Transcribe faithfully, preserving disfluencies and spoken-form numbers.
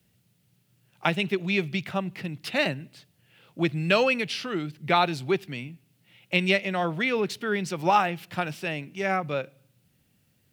I think that we have become content with knowing a truth, God is with me, and yet in our real experience of life, kind of saying, yeah, but